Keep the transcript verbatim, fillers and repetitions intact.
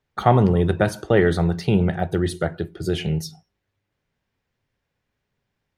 Commonly the best players on the team at the respective positions.